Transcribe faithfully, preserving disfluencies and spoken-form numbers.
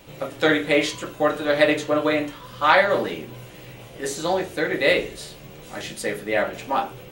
Of the thirty patients reported that their headaches went away entirely. This is only thirty days, I should say, for the average month.